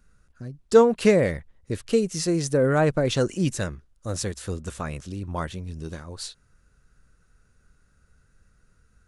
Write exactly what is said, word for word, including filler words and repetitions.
I don't care. If Katie says they're ripe, I shall eat them, answered Phil defiantly, marching into the house.